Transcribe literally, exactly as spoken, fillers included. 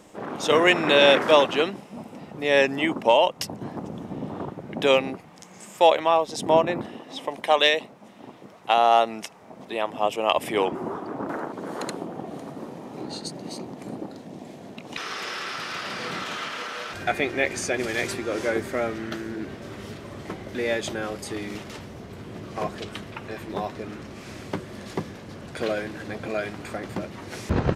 So we're in uh, Belgium, near Newport. We've done forty miles this morning. It's from Calais, and the Yamaha has run out of fuel. I think next, anyway, next we've got to go from Liège now to Aachen, and from Aachen, Cologne, and then Cologne, Frankfurt.